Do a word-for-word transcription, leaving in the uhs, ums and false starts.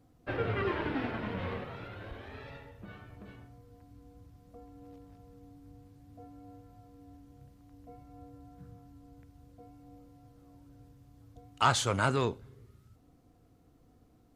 Ha sonado